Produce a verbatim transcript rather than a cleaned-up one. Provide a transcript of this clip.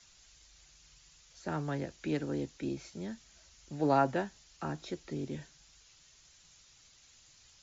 Самая первая песня Влада А четыре.